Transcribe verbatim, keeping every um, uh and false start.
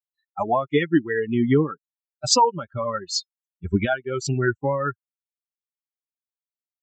I walk everywhere in New York. I sold my cars. If we gotta go somewhere far,